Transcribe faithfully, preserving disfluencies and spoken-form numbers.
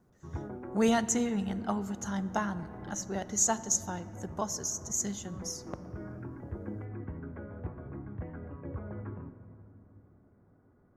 We are doing an overtime ban as we are dissatisfied with the boss's decisions.